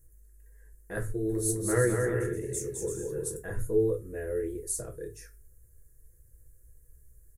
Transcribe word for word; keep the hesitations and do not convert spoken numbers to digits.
Ethel's married name is recorded as Ethel Mary Savage.